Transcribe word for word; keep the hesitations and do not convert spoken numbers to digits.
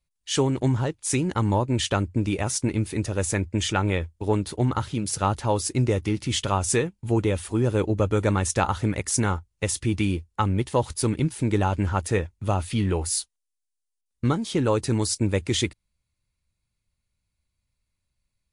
Schon um halb zehn am Morgen standen die ersten Impfinteressenten Schlange, rund um Achims Rathaus in der Dilti-Straße, wo der frühere Oberbürgermeister Achim Exner, S P D, am Mittwoch zum Impfen geladen hatte, war viel los. Manche Leute mussten weggeschickt